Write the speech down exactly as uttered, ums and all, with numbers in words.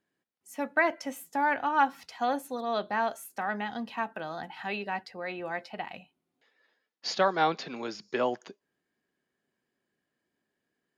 So, Brett, to start off, tell us a little about Star Mountain Capital and how you got to where you are today. Star Mountain was built